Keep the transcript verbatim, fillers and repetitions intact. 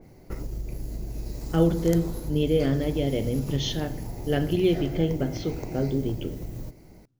Aurten nire anaiaren enpresak langile bikain batzuk galdu ditu.